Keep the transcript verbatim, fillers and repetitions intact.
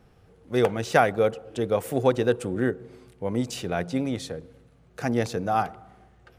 为我们下一个这个复活节的主日，我们一起来经历神，看见神的爱，